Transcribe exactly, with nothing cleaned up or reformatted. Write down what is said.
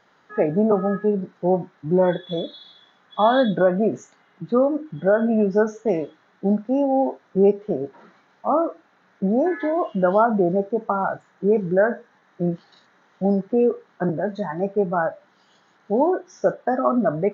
कैदी लोगों के वो ब्लड थे, और ड्रगिस्ट जो ड्रग यूजर्स थे उनके वो ये थे। और ये जो दवा देने के पास ये ब्लड उनके अंदर जाने के बाद वो सत्तर और नब्बे